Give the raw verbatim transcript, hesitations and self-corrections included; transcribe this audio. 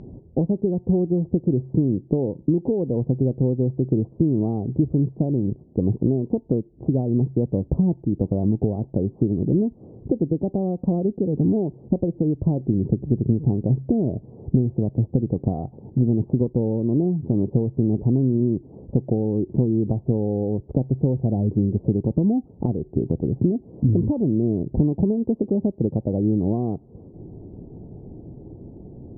お酒が登場してくるシーンと向こうでお酒が登場してくるシーンは different settings ってますね。ちょっと違いますよと。パーティーとかが向こうあったりするのでね、ちょっと出方は変わるけれども、やっぱりそういうパーティーに積極的に参加して名刺渡したりとか、自分の仕事のねその昇進のためにそこそういう場所を使ってソーシャライジングすることもあるっていうことですね、うん、でも多分ねこのコメントしてくださってる方が言うのは